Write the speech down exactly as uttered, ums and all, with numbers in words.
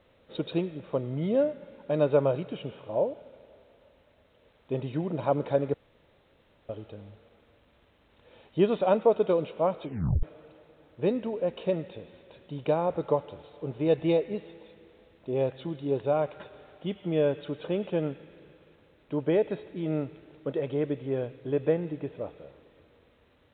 zu trinken von mir, einer samaritischen Frau? Denn die Juden haben keine Gemeinschaft mit Samaritern. Jesus antwortete und sprach zu ihm: Wenn du erkenntest die Gabe Gottes und wer der ist, der zu dir sagt, gib mir zu trinken, du bätest ihn und er gäbe dir lebendiges Wasser.